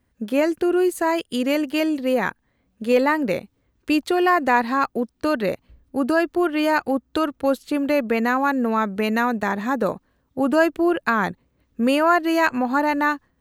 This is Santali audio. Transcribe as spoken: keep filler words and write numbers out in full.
ᱜᱮᱞᱛᱩᱨᱩᱭ ᱥᱟᱭ ᱤᱨᱟᱹᱞ ᱜᱮᱞ ᱨᱮᱭᱟᱜ ᱜᱮᱞᱟᱝ ᱨᱮ ᱯᱤᱪᱳᱞᱟ ᱫᱟᱨᱦᱟ ᱩᱛᱛᱚᱨ ᱨᱮ ᱩᱫᱚᱭᱯᱩᱨ ᱨᱮᱭᱟᱜ ᱩᱛᱛᱚᱨᱼᱯᱚᱥᱪᱷᱤᱢ ᱨᱮ ᱵᱮᱱᱟᱣᱟᱱ ᱱᱚᱣᱟ ᱵᱮᱱᱟᱣ ᱫᱟᱨᱦᱟ ᱫᱚ ᱩᱫᱚᱭᱯᱩᱨ ᱟᱨ ᱢᱮᱣᱟᱨ ᱨᱮᱭᱟᱜ ᱢᱚᱦᱟᱨᱟᱱᱟ